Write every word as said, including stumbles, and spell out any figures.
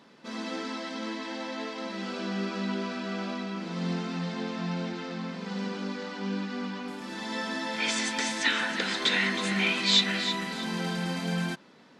This is the sound of transnation.